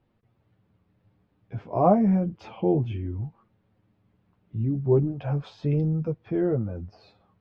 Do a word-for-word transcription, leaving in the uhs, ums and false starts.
If I had told you, you wouldn't have seen the pyramids.